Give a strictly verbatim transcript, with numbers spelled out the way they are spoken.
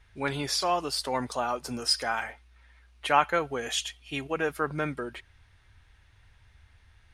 When he saw the storm clouds in the sky, Jaka wished he would have remembered